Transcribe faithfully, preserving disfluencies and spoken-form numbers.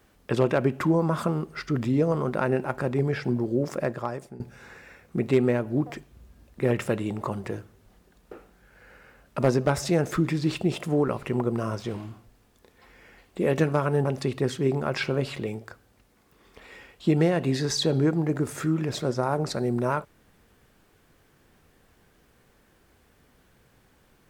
Er sollte Abitur machen, studieren und einen akademischen Beruf ergreifen, mit dem er gut Geld verdienen konnte. Aber Sebastian fühlte sich nicht wohl auf dem Gymnasium. Die Eltern waren in Ansicht deswegen als Schwächling. Je mehr dieses zermürbende Gefühl des Versagens an ihm nagt,